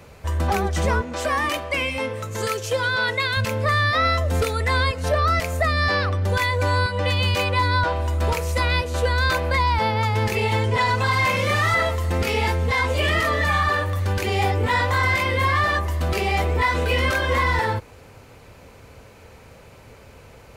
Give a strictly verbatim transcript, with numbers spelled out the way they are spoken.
Ở trong trái tim dù cho năm tháng, dù nơi chốn xa quê hương đi đâu cũng sẽ trở về. Việt Nam I love, Việt Nam you love, Việt Nam I love, Việt Nam you love.